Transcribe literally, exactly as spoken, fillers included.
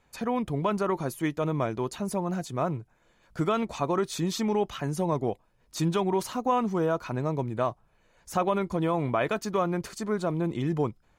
새로운 동반자로 갈 수 있다는 말도 찬성은 하지만 그간 과거를 진심으로 반성하고 진정으로 사과한 후에야 가능한 겁니다. 사과는커녕 말 같지도 않는 트집을 잡는 일본,